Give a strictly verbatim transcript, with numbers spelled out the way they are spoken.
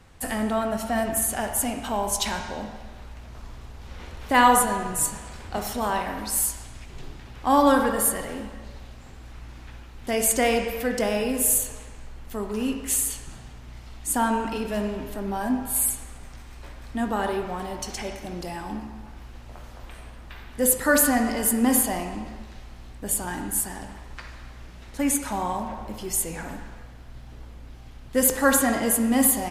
And on the fence at Saint Paul's Chapel, thousands of flyers all over the city. They stayed for days, for weeks, some even for months. Nobody wanted to take them down. This person is missing, the sign said. Please call if you see her. This person is missing.